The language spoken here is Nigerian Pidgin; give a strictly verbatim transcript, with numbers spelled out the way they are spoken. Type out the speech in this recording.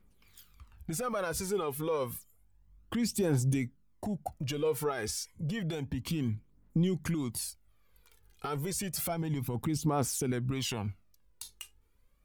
December na season of love. Christians dey cook jollof rice, give dem pikin new clothes and visit family for Christmas celebration.